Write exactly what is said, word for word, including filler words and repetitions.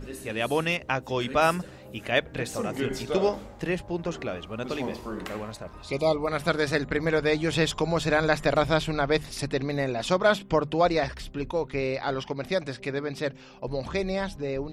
de Abone, Acoipam y CAEP Restauración, y tuvo tres puntos claves. Bonet Oliver, ¿qué tal? Buenas tardes. ¿Qué tal? Buenas tardes. El primero de ellos es cómo serán las terrazas una vez se terminen las obras. Portuaria explicó que a los comerciantes que deben ser homogéneas, de un